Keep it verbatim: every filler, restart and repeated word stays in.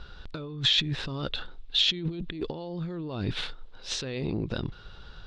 Oh, she thought she would be all her life saying them.